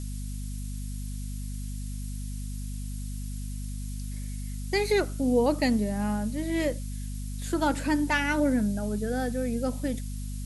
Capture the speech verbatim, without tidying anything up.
但是我感觉啊，就是说到穿搭或者什么的，我觉得就是一个会